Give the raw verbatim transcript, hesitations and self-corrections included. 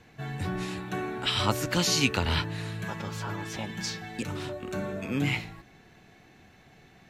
恥ずかしいから。あとさんセンチ。いや、め